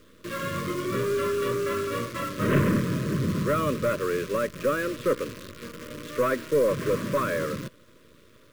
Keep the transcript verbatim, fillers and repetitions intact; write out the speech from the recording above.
Ground batteries, like giant serpents, strike forth with fire